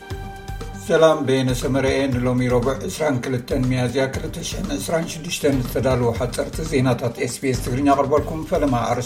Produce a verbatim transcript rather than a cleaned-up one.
سلام بين سمرين لومي ربع إسران كلتن ميازيا كلتشن إسران شدشتن تدالو حتى زينات اس بي اس تقرين يغربالكم فلما عرس